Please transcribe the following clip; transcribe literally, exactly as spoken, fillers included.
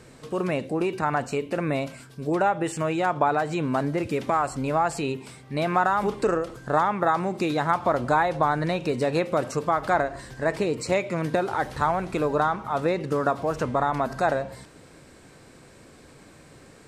पुर में कुड़ी थाना क्षेत्र में गुड़ा बिश्नोइया बालाजी मंदिर के पास निवासी नेमाराम पुत्र राम रामू के यहां पर गाय बांधने के जगह पर छुपाकर रखे छह क्विंटल अट्ठावन किलोग्राम अवैध डोडा पोस्ट बरामद कर